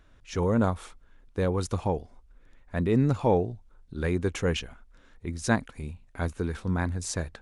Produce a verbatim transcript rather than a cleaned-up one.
Sure enough, there was the hole, and in the hole lay the treasure, exactly as the little man had said.